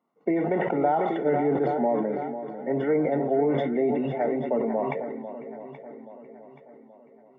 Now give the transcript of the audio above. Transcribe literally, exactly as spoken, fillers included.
Pavement collapsed earlier this morning, injuring an old lady heading for the market.